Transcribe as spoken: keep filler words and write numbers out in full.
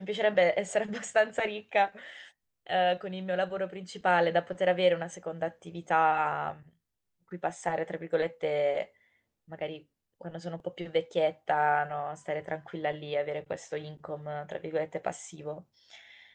Mi piacerebbe essere abbastanza ricca, ehm, con il mio lavoro principale da poter avere una seconda attività in cui passare, tra virgolette, magari quando sono un po' più vecchietta, no, stare tranquilla lì, avere questo income, tra virgolette, "passivo".